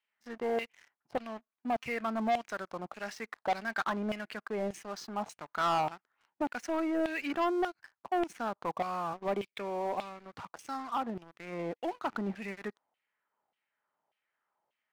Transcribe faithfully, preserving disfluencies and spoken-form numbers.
で、その、まあ、定番のモーツァルトのクラシックからなんかアニメの曲演奏しますとか、なんかそういういろんなコンサートが割とあのたくさんあるので、音楽に触れる